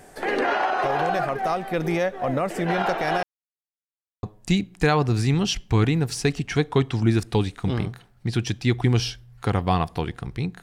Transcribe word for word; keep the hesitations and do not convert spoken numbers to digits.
Уन्होंने हड़ताल कर दी है और नर्स यूनियन का कहना है. Ти трябва да взимаш пари на всеки човек, който влиза в този къмпинг. Mm. Мисля, че ти ако имаш каравана в този къмпинг,